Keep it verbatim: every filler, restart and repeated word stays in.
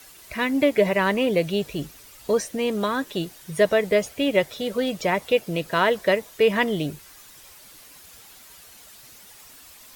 ठंड गहराने लगी थी, उसने माँ की जबरदस्ती रखी हुई जैकेट निकाल कर पहन ली।